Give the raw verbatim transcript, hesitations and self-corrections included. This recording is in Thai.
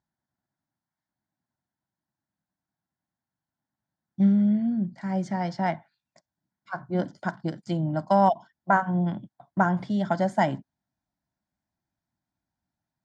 อืม ใช่ ๆ ๆ ผักเยอะ ผักเยอะจริง แล้วก็บาง บางที่เขาจะใส่